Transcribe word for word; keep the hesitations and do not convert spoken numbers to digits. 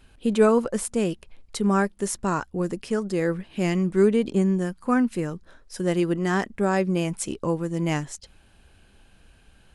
He drove a stake to mark the spot where the killdeer hen brooded in the cornfield so that he would not drive Nancy over the nest.